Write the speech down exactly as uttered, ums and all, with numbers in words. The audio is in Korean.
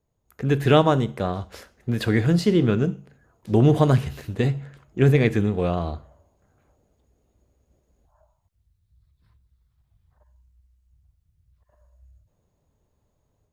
근데 드라마니까 근데 저게 현실이면은 너무 화나겠는데? 이런 생각이 드는 거야.